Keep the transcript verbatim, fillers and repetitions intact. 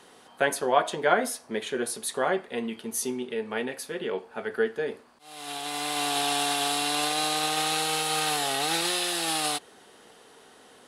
Thanks for watching, guys. Make sure to subscribe and you can see me in my next video. Have a great day.